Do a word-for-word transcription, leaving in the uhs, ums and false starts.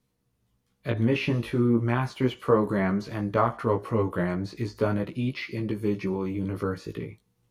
Admission to master's programs and doctoral programs is done at each individual university.